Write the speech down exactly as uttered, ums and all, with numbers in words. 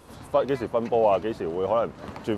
分幾時分波啊？幾時會可能轉